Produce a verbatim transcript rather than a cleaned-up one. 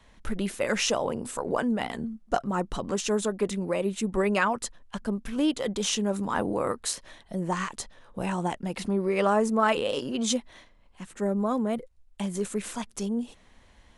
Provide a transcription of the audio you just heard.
Pretty fair showing for one man, but my publishers are getting ready to bring out a complete edition of my works, and that, well, that makes me realize my age. After a moment, as if reflecting,